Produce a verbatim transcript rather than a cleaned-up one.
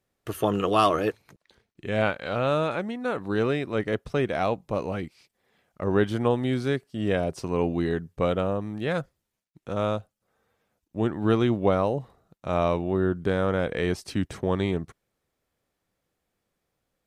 performed in a while, right? Yeah, uh, I mean, not really. Like, I played out, but like original music, yeah, it's a little weird. But um, yeah, uh, went really well. Uh, we're down at A S two twenty and